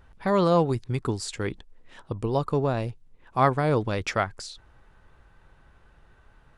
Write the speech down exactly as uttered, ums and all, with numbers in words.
Parallel with Mickle Street, a block away, are railway tracks.